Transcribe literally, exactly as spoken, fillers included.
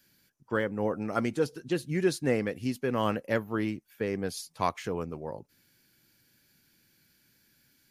Graham Norton. I mean, just, just you just name it. He's been on every famous talk show in the world.